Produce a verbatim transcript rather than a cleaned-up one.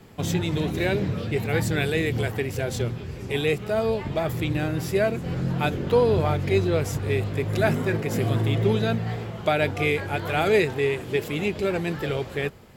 Industrial y establece una ley de clusterización. El Estado va a financiar a todos aquellos este, clústeres que se constituyan para que a través de definir claramente los objetivos